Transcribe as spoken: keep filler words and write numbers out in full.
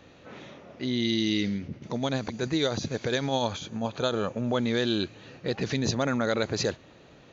y con buenas expectativas. Esperemos mostrar un buen nivel este fin de semana en una carrera especial.